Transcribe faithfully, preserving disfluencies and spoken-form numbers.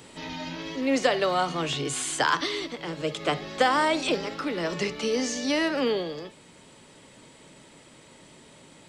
Nous allons arranger ça avec ta taille et la couleur de tes yeux. Mmh.